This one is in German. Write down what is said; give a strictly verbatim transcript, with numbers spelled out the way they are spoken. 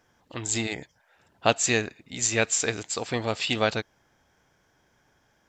Und sie hat sie, sie hat es jetzt auf jeden Fall viel weiter.